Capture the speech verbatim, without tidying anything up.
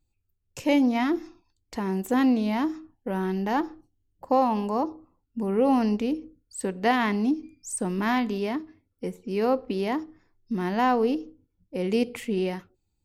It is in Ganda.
Kenya, Tanzania, Rwanda, Congo, Burundi, Sudani, Somalia, Ethiopia, Malawi, Eritrea.